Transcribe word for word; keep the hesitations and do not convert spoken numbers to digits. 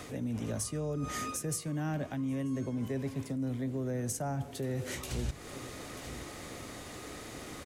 de mitigación, sesionar a nivel de comités de gestión del riesgo de desastre.